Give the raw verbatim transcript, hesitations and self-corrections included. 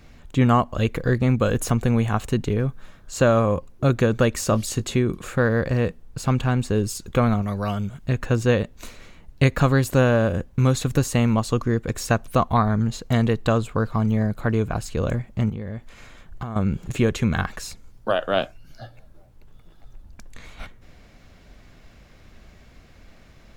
do not like erging, but it's something we have to do. So a good like substitute for it sometimes is going on a run, because it it covers the most of the same muscle group except the arms, and it does work on your cardiovascular and your um, V O two max. Right, right.